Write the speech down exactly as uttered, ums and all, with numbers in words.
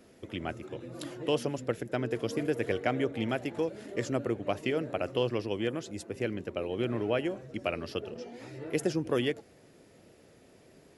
climático. Todos somos perfectamente conscientes de que el cambio climático es una preocupación para todos los gobiernos y especialmente para el gobierno uruguayo y para nosotros. Este es un proyecto